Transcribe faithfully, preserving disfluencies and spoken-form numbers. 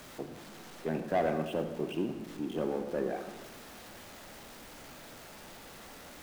que encara no sap cosir i ja vol tallar.